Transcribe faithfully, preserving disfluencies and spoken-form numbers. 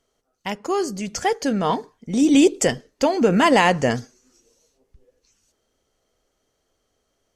À cause du traitement, Lilith tombe malade.